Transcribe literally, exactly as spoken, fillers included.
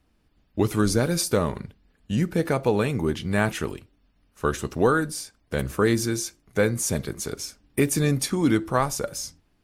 With Rosetta Stone, you pick up a language naturally, first with words, then phrases, then sentences. It's an intuitive process.